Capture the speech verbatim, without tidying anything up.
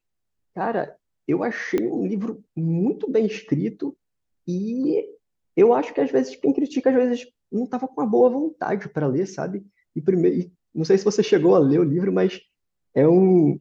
Cara, eu achei um livro muito bem escrito e eu acho que às vezes quem critica, às vezes não estava com uma boa vontade para ler, sabe? E primeiro, e não sei se você chegou a ler o livro, mas é um,